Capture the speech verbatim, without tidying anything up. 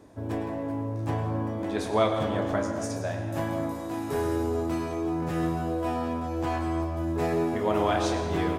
We just welcome your presence today. We want to worship you.